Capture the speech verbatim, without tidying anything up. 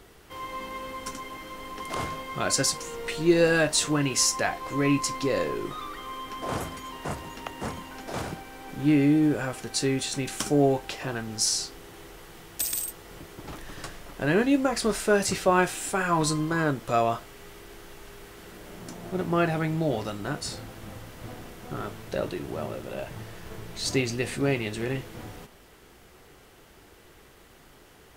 Alright, so that's a pure twenty stack, ready to go. You have the two, just need four cannons. And only a maximum of thirty-five thousand manpower. Wouldn't mind having more than that. Oh, they'll do well over there. Just these Lithuanians, really.